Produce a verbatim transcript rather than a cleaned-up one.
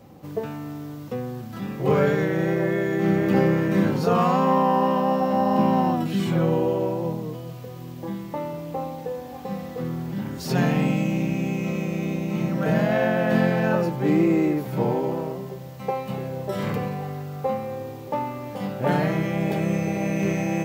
Waves on shore, same as before.